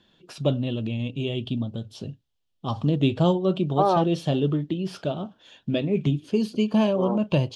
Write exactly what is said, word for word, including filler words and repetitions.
X बनने लगे हैं एआई की मदद से। आपने देखा होगा कि बहुत हाँ। सारे सेलिब्रिटीज का मैंने डीप फेस देखा है और हाँ। मैं पहचान